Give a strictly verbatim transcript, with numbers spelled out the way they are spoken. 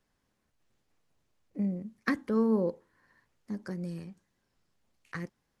うん。あと、なんかね、あ、